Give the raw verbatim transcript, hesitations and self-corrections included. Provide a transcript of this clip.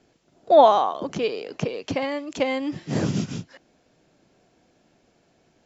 !wah! okay okay can can